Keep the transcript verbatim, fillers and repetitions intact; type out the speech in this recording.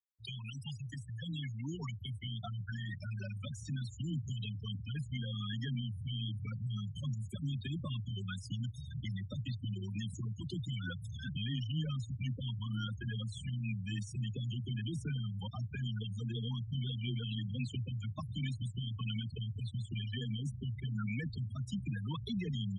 Dans l'intensité ces derniers jours, le préfet a appelé à la vaccination autour d'un point de presse. Il a également fait preuve de fermeté par rapport aux vaccins. Il n'est pas question de revenir sur le protocole. Les J A soutenus par la Fédération des syndicats agricoles et de Sèvres appellent leurs adhérents à converger vers les grandes surfaces de partenaires sociaux afin de mettre la pression sur les G M S pour qu'elles mettent en pratique la loi Egalim.